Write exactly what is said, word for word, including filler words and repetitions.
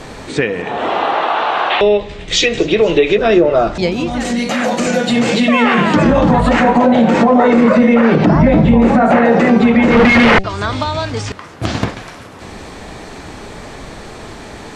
せーきちんと議論できないような。いや、いいじゃない。ナンバーワンですよ。